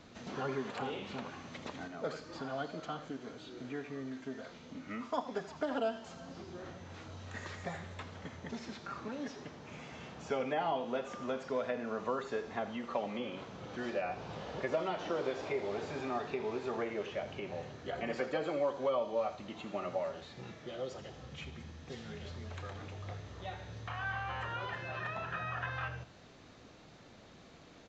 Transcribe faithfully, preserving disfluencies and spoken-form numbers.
Now I hear you talking somewhere. I know. Oh, so now I can talk through this, and you're hearing me through that. Mm-hmm. Oh, that's badass. This is crazy. So now let's let's go ahead and reverse it and have you call me through that, because I'm not sure of this cable. This isn't our cable. This is a Radio Shack cable. Yeah. And if it doesn't work well, we'll have to get you one of ours. Yeah, that was like a cheapy thing we just needed for a rental car. Yeah.